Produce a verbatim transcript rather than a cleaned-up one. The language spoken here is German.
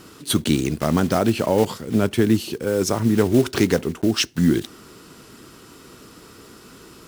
zu gehen, weil man dadurch auch natürlich äh, Sachen wieder hochtriggert und hochspült.